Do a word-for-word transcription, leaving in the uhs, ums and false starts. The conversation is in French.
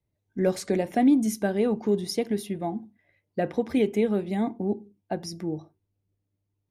Lorsque la famille disparaît au cours du siècle suivant, la propriété revient aux Habsbourg.